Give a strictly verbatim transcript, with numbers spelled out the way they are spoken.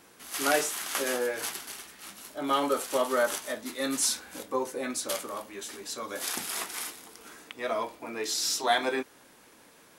nice uh, amount of bubble wrap at the ends, at both ends of it, obviously, so that, you know, when they slam it in.